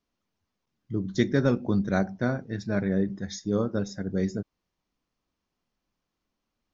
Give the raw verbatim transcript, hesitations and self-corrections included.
L'objecte del contracte és la realització dels serveis del